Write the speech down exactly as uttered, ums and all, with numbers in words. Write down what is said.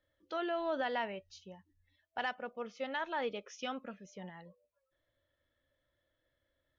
Odontólogo Dalla Vecchia, para proporcionar la dirección profesional.